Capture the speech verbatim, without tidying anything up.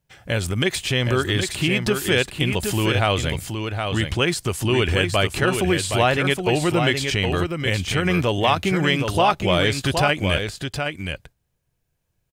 As the mix chamber the is mix keyed chamber to fit keyed in the fluid housing. The fluid housing. Replace the fluid Replace head by carefully head sliding by carefully it over the mix chamber the mix and turning the locking ring clockwise to tighten it. To tighten it.